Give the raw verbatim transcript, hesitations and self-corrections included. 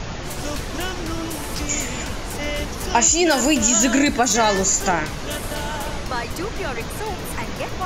Афина, выйди из игры, пожалуйста.